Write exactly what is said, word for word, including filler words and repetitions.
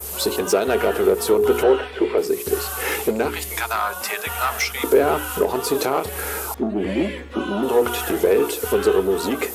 sich in seiner Gratulation betont zuversichtlich. Im Nachrichtenkanal Telegram schrieb er, noch ein Zitat, Uwe Lee beeindruckt die Welt, unsere Musik